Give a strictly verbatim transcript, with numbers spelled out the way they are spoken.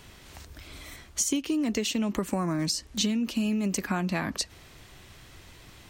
Seeking additional performers, Jim came into contact